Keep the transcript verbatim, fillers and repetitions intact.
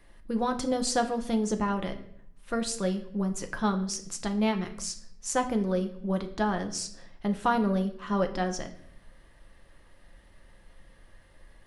We want to know several things about it. Firstly, whence it comes, its dynamics. Secondly, what it does. And finally, how it does it.